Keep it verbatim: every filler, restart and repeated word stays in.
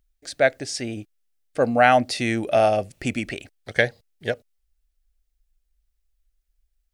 expect to see from round two of P P P. Okay. Yep.